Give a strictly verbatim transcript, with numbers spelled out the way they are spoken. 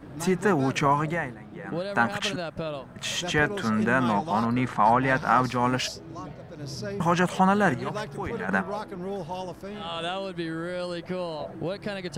Twitter o'chog'iga aylangan. Tanqidchilarcha tunda noqonuniy faoliyat avj olishi hojatxonalar yopib qo'yiladi.